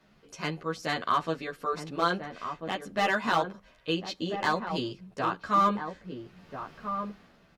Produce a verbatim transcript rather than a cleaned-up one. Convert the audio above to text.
ten percent off of your first month. That's BetterHelp, H E L P dot com.